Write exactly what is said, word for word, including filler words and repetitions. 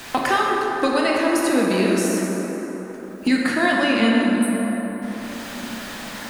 I'll come, but when it comes to abuse, you're currently in